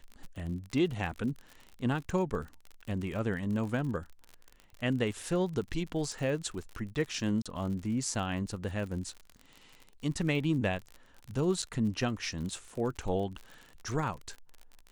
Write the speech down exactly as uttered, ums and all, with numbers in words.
and did happen, in October, and the other in November. And they filled the people's heads with predictions on these signs of the heavens, intimating that those conjunctions foretold drought,